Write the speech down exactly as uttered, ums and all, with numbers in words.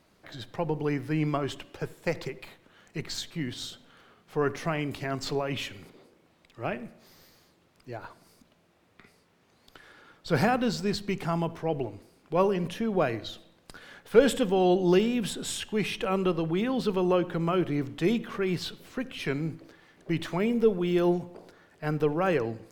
is probably the most pathetic excuse for a train cancellation, right? Yeah. So how does this become a problem? Well, in two ways. First of all, leaves squished under the wheels of a locomotive decrease friction between the wheel and the rail,